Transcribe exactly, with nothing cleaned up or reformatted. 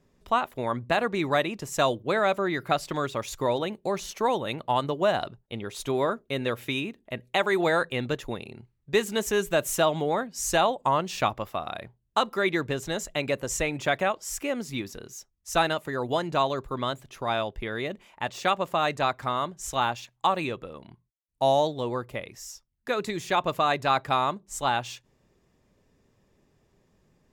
platform better be ready to sell wherever your customers are scrolling or strolling on the web, in your store, in their feed, and everywhere in between. Businesses that sell more sell on Shopify. Upgrade your business and get the same checkout Skims uses. Sign up for your one dollar per month trial period at shopify.com slash audioboom. All lowercase. Go to shopify.com slash